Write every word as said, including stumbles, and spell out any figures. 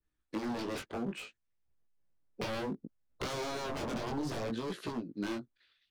em um dos pontos, é, pra haver uma amizade, enfim, né?